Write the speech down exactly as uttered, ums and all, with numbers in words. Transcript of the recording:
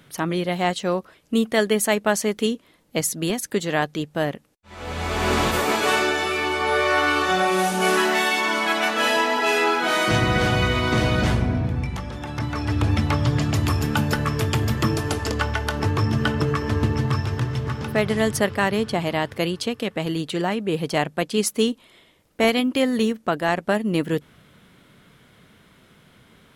સાંભળી રહ્યા છો નીતલ દેસાઈ પાસેથી એસબીએસ ગુજરાતી પર. ફેડરલ સરકારે જાહેરાત કરી છે કે પહેલી જુલાઈ બે હજાર પચીસથી પેરેન્ટલ લીવ પગાર પર નિવૃત્ત